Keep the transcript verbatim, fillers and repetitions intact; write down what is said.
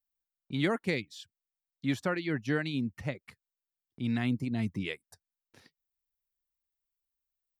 In your case, you started your journey in tech in nineteen ninety-eight.